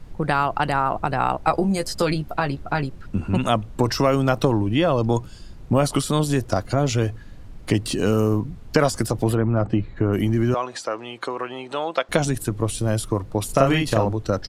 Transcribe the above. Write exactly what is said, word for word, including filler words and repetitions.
Jako dál a dál a dál a umieť to líp a líp a líp. Uh-huh. A počúvajú na to ľudia, lebo moja skúsenosť je taká, že keď teraz, keď sa pozrieme na tých individuálnych stavebníkov rodinných domov, tak každý chce proste najskôr postaviť, alebo teda